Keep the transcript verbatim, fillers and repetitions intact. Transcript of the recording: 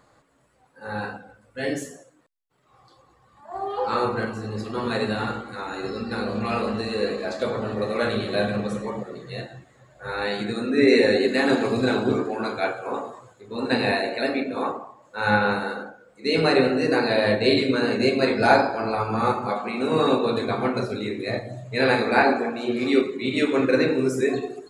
Friends ஆமாம் friends, நீங்கள் சொன்ன மாதிரி தான். இது வந்து நாங்கள் ரொம்ப நாள் வந்து கஷ்டப்பட்டோன்றதோட நீங்கள் எல்லோரும் ரொம்ப சப்போர்ட் பண்ணீங்க. இது வந்து என்னென்ன உங்களுக்கு வந்து நாங்கள் ஊருக்கு போகணுன்னா காட்டுறோம். இப்போ வந்து நாங்கள் கிளம்பிட்டோம். இதே மாதிரி வந்து நாங்கள் டெய்லி இதே மாதிரி விளாக் பண்ணலாமா அப்படின்னு கொஞ்சம் கமெண்ட்டில் சொல்லியிருங்க. ஏன்னா நாங்கள் விளாக் பண்ணி வீடியோ வீடியோ பண்ணுறதே புதுசு.